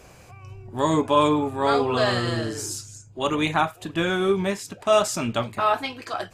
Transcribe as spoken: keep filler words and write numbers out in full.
Robo Rollers. Rollers. What do we have to do, Mister Person? Don't care. Oh, I think we got to